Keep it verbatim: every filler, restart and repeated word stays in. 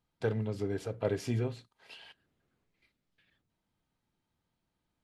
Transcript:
términos de desaparecidos.